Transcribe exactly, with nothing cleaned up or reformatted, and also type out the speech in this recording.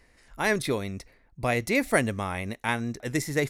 I am joined by a dear friend of mine, and this is a